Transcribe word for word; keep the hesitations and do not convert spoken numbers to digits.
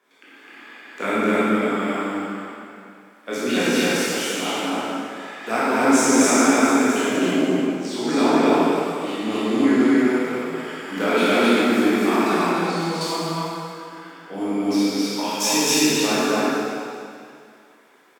dann, dann äh, also mich hat es versprochen, ja. Da, da haben sie das an der Ton so sauber, ich immer Ruhe gehört habe. Und dadurch habe ich irgendwie den Vater und auch ziemlich weit